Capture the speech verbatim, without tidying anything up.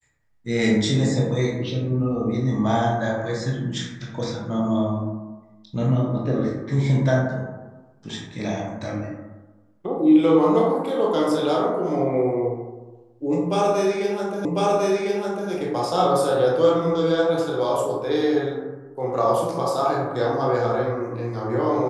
Eh, en Chile se puede escuchar uno bien en banda, puede ser muchas cosas, no, no, no, no, no te restringen tanto, pues si quieres apuntarle. ¿no? Y lo más loco es que lo cancelaron como un par de días antes, un par de días antes de que pasara. O sea, ya todo el mundo había reservado su hotel, comprado sus pasajes, los que íbamos a viajar en, en avión.